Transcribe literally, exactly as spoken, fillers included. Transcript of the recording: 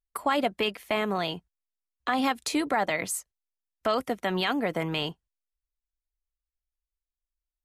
quite a big family. I have two brothers, both of them younger than me.